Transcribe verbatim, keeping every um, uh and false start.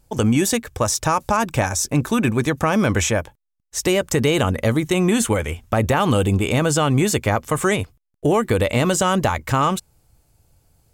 The music plus top podcasts included with your Prime membership. Stay up to date on everything newsworthy by downloading the Amazon Music app for free or go to amazon dot com.